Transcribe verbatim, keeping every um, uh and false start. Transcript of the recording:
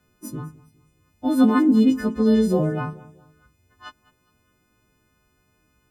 O zaman geri kapıları zorla.